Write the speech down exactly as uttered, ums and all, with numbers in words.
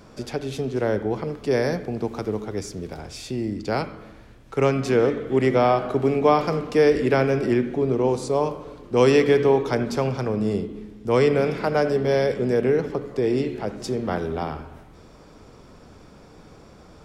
찾으신 줄 알고 함께 봉독하도록 하겠습니다. 시작. 그런즉 우리가 그분과 함께 일하는 일꾼으로서 너희에게도 간청하노니 너희는 하나님의 은혜를 헛되이 받지 말라.